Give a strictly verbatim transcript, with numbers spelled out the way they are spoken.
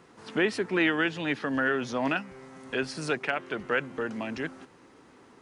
It's basically originally from Arizona. This is a captive bred bird, mind you.